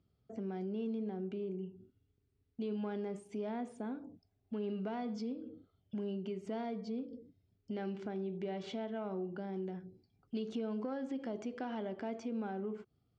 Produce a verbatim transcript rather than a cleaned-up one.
themanini na mbili. Ni mwanasiasa, mwimbaji, mwigizaji na mfanyibiashara wa Uganda. Ni kiongozi katika harakati maarufu